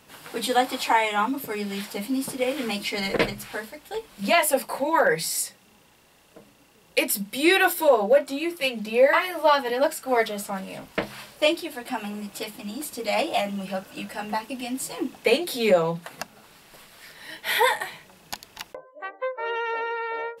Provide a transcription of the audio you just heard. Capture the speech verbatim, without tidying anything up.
Would you like to try it on before you leave Tiffany's today to make sure that it fits perfectly? Yes, of course. It's beautiful. What do you think, dear? I love it. It looks gorgeous on you. Thank you for coming to Tiffany's today, and we hope you come back again soon. Thank you.